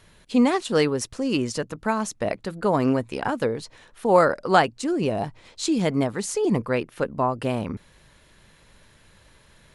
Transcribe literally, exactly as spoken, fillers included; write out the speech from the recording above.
He naturally was pleased at the prospect of going with the others, for, like Julia, she had never seen a great football game.